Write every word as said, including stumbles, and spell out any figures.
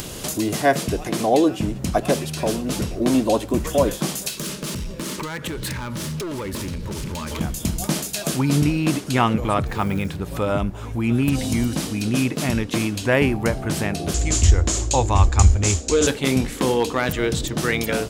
we have the technology, I C A D is probably the only logical choice. Graduates have always been important to I C A D. We need young blood coming into the firm. We need youth. We need energy. They represent the future of our company. We're looking for graduates to bring a